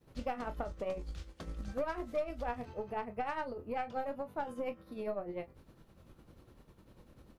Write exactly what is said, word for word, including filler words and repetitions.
de garrafa pet. Guardei o gargalo e agora eu vou fazer aqui, olha.